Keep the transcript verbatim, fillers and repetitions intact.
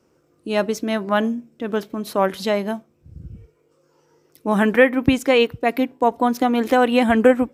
ये अब इसमें वन टेबलस्पून सॉल्ट जाएगा। वो हंड्रेड रुपीज़ का एक पैकेट पॉपकॉर्न्स का मिलता है और ये हंड्रेड